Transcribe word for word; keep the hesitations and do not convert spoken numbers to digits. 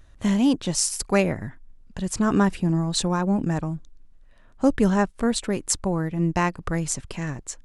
That ain't just square, but it's not my funeral, so I won't meddle. Hope you'll have first-rate sport and bag a brace of cats.